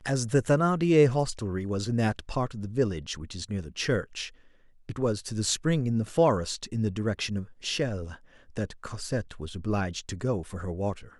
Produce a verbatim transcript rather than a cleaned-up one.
As the Thénardier hostelry was in that part of the village which is near the church, it was to the spring in the forest in the direction of Chelles that Cosette was obliged to go for her water.